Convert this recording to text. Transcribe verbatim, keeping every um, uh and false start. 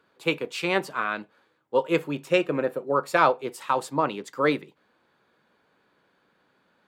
take a chance on, well, if we take him and if it works out, it's house money, it's gravy.